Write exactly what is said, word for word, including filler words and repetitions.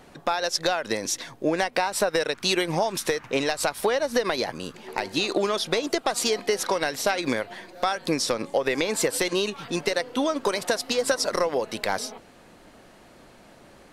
Palace Gardens, una casa de retiro en Homestead, en las afueras de Miami. Allí unos veinte pacientes con Alzheimer, Parkinson o demencia senil interactúan con estas piezas robóticas.